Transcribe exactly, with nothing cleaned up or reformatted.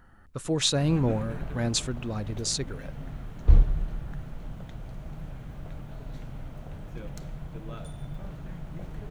Before saying more, Ransford lighted a cigarette.